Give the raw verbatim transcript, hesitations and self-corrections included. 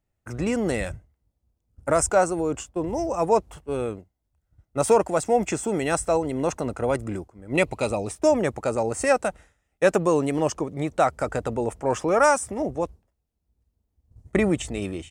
длинные, рассказывают, что ну, а вот э, на сорок восьмом часу меня стало немножко накрывать глюками. Мне показалось то, мне показалось это. Это было немножко не так, как это было в прошлый раз. Ну, вот привычные вещи.